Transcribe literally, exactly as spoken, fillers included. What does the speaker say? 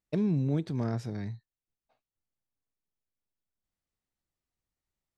É muito massa, velho.